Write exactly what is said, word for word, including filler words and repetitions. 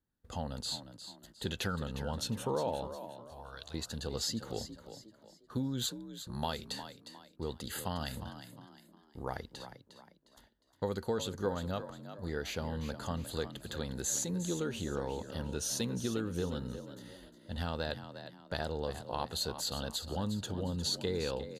opponents to determine once and for all, or at least until a sequel, whose might will define right. Over the course of growing up, we are shown the conflict between the singular hero and the singular villain, and how that battle of opposites on its one-to-one scale